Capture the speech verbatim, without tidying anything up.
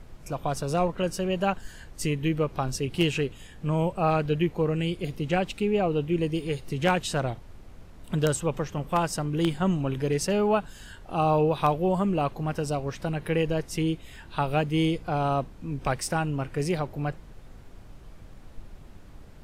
لخوا سزا ورکړل شوې ده چې دوی به پانسۍ کېږي. نو د دوی کورنۍ احتجاج کوي او د دوی له دې احتجاج سره د صوبه پښتونخوا اسمبلی هم ملګرې سوې وه او هغو هم له حکومته زه غوښتنه کړې ده چې هغه د پاکستان مرکزي حکومت